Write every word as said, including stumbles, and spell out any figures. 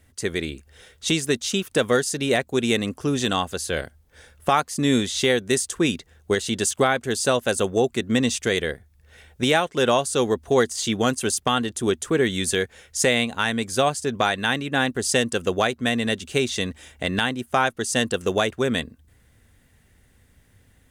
activity. She's the Chief Diversity, Equity, and Inclusion Officer. Fox News shared this tweet where she described herself as a woke administrator. The outlet also reports she once responded to a Twitter user saying, "I am exhausted by ninety-nine percent of the white men in education and ninety-five percent of the white women."